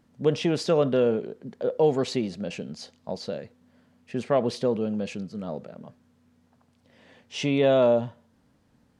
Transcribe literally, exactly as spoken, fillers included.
when she was still into overseas missions, I'll say. She was probably still doing missions in Alabama. She, uh,